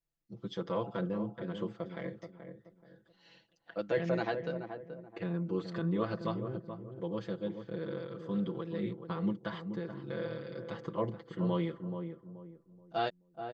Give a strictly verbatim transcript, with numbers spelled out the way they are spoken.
ما كنتش اتوقع ان انا ممكن اشوفها في حياتي. وداك فانا كانت حته. كانت بص، كان لي واحد صاحبه بابا شغال في فندق ولا ايه، معمول تحت ال... تحت الارض في الميه.